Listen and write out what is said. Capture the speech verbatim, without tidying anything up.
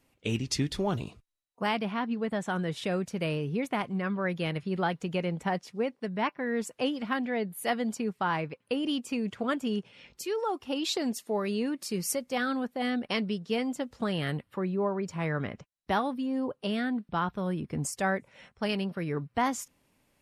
eight two two zero. Glad to have you with us on the show today. Here's that number again if you'd like to get in touch with the Beckers, eight hundred, seven two five, eight two two zero. Two locations for you to sit down with them and begin to plan for your retirement. Bellevue and Bothell, you can start planning for your best